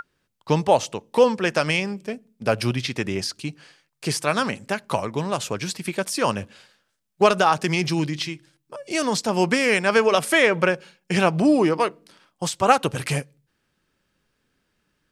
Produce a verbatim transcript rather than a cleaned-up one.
composto completamente da giudici tedeschi che stranamente accolgono la sua giustificazione. Guardate, miei giudici, ma io non stavo bene, avevo la febbre, era buio, poi ho sparato perché